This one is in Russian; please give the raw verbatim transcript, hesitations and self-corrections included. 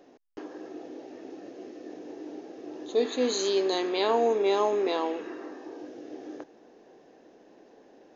тетя зина мяу мяу мяу